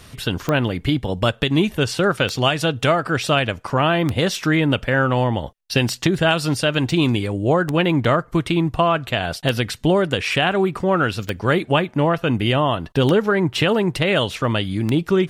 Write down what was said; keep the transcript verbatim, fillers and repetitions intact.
and friendly people, but beneath the surface lies a darker side of crime, history, and the paranormal. Since two thousand seventeen, the award-winning Dark Poutine podcast has explored the shadowy corners of the Great White North and beyond, delivering chilling tales from a uniquely